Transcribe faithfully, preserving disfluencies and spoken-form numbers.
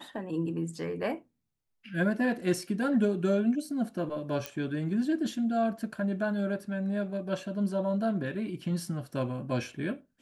hani İngilizceyle. Evet, evet, eskiden dö- dördüncü sınıfta ba- başlıyordu İngilizce de, şimdi artık hani ben öğretmenliğe ba- başladığım zamandan beri ikinci sınıfta ba- başlıyor.